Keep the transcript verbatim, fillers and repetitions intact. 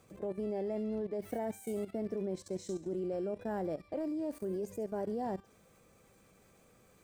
Provine lemnul de frasin pentru meșteșugurile locale. Relieful este variat.